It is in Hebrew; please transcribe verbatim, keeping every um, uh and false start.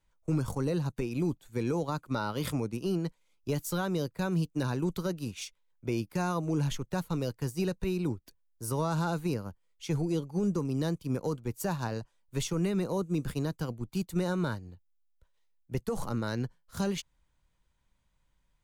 הוא מחולל הפעילות ולא רק מעריך מודיעין, יצרה מרקם התנהלות רגיש, בעיקר מול השותף המרכזי לפעילות, זרוע האוויר, שהוא ארגון דומיננטי מאוד בצהל ושונה מאוד מבחינה תרבותית מאמן. בתוך אמן חל